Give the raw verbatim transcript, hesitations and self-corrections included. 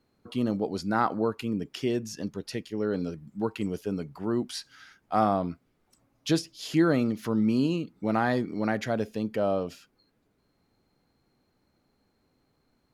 and what was not working, the kids in particular, and the working within the groups. Um, just hearing for me, when I, when I try to think of